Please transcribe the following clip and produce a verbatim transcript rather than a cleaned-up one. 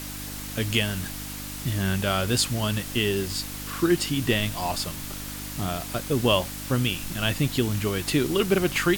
again. And uh, this one is pretty dang awesome. Uh, well, from me, and I think you'll enjoy it too. A little bit of a treat